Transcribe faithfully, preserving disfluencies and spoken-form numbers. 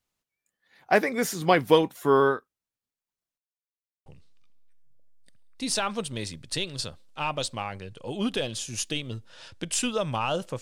I think this is my vote for... De samfundsmæssige betingelser, arbejdsmarkedet og uddannelsessystemet betyder meget for